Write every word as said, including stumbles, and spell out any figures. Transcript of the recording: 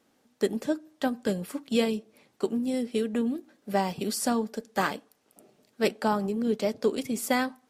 tỉnh thức trong từng phút giây, cũng như hiểu đúng và hiểu sâu thực tại. Vậy còn những người trẻ tuổi thì sao?